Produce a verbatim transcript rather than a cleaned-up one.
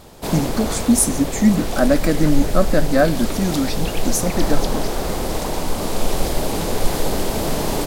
Il poursuit ses études à l'Académie impériale de théologie de Saint-Pétersbourg.